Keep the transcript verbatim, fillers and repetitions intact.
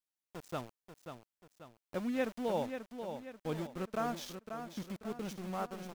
A mulher de Ló olhou para trás e ficou transformada numa